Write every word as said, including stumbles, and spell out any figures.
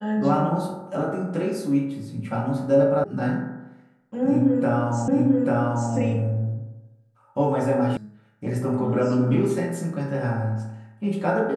Do anúncio, ela tem três suítes, gente. O anúncio dela é pra, né? Uhum, uhum, sim. Então, oh, mas é mais. Eles estão cobrando Nossa. mil cento e cinquenta reais. Gente, cada